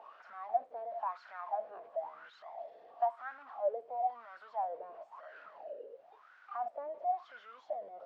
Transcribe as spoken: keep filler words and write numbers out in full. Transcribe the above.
قرار سر خرج کردن حرف بلند میشه. پس همین حالا سر این موضوع جدیدن هستایی. همسرت چجوری شده؟